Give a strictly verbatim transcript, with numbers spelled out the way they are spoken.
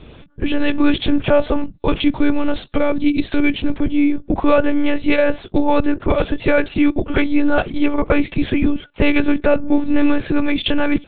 Вже найближчим часом очікуємо насправді історичну подію – укладення з ЄС угоди про асоціацію Україна і Європейський Союз. Цей результат був немислимий ще навіть